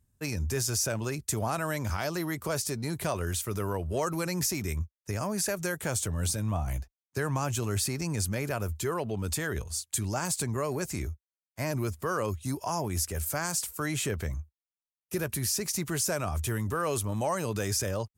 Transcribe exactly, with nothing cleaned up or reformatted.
and disassembly to honoring highly requested new colors for their award-winning seating, they always have their customers in mind. Their modular seating is made out of durable materials to last and grow with you. And with Burrow, you always get fast, free shipping. Get up to sixty percent off during Burrow's Memorial Day sale